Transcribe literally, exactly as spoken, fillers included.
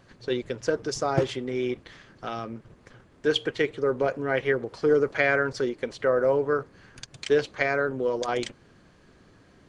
So you can set the size you need. Um, this particular button right here will clear the pattern so you can start over. This pattern will allow you